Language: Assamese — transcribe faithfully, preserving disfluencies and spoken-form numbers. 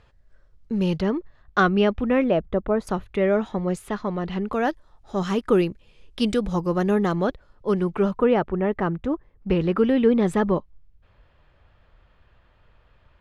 মেডাম, আমি আপোনাৰ লেপটপৰ ছফ্টৱেৰৰ সমস্যা সমাধান কৰাত সহায় কৰিম কিন্তু ভগৱানৰ নামত অনুগ্ৰহ কৰি আপোনাৰ কামটো বেলেগলৈ লৈ নাযাব।